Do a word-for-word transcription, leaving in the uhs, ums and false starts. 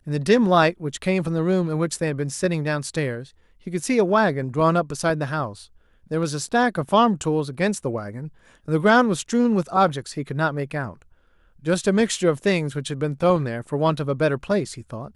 In the dim light which came from the room in which they had been sitting downstairs, he could see a wagon drawn up beside the house. There was a stack of farm tools against the wagon, and the ground was strewn with objects he could not make out. Just a mixture of things which had been thrown there for want of a better place, he thought.